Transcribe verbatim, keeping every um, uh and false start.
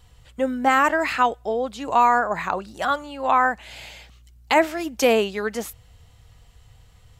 No matter how old you are or how young you are, every day you're just